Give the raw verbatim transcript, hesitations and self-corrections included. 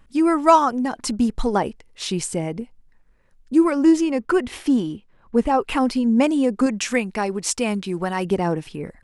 "You are wrong not to be polite," she said. "You are losing a good fee. Without counting many a good drink I would stand you when I get out of here."